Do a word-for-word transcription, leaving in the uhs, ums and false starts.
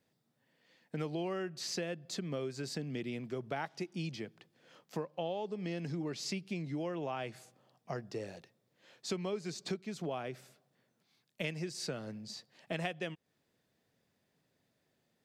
And the Lord said to Moses in Midian, go back to Egypt, for all the men who were seeking your life are dead. So Moses took his wife and his sons and had them